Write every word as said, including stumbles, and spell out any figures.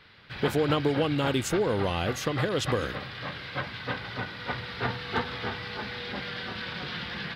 before number one ninety-four arrives from Harrisburg.